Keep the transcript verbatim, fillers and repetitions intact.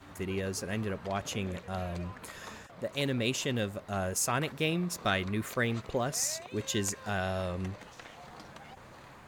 videos, and I ended up watching um, the animation of uh, Sonic games by New Frame Plus, which is um,